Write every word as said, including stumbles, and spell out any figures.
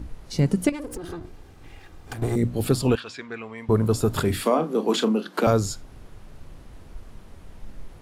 שתציג את עצמך. אני פרופסור ליחסים בינלאומיים באוניברסיטת חיפה, וראש המרכז